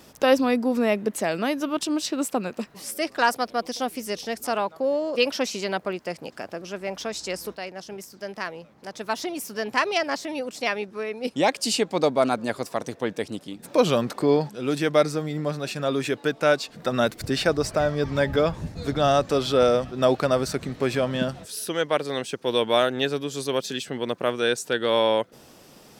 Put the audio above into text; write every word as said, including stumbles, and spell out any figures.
To jest mój główny jakby cel. No i zobaczymy, czy się dostanę. To. Z tych klas matematyczno-fizycznych co roku większość idzie na Politechnikę, także większość jest tutaj naszymi studentami. Znaczy waszymi studentami, a naszymi uczniami byłymi. Jak Ci się podoba na Dniach Otwartych Politechniki? W porządku. Ludzie bardzo mili, można się na luzie pytać. Tam nawet ptysia dostałem jednego. Wygląda na to, że nauka na wysokim poziomie. W sumie bardzo nam się podoba. Nie za dużo zobaczyliśmy, bo naprawdę jest tego